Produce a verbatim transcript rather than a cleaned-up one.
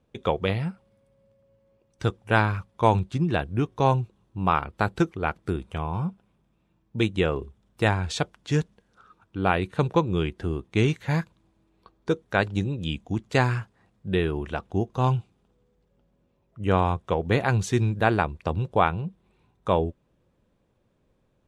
cậu bé. Thực ra con chính là đứa con mà ta thất lạc từ nhỏ. Bây giờ cha sắp chết, lại không có người thừa kế khác. Tất cả những gì của cha đều là của con. Do cậu bé ăn xin đã làm tổng quản, cậu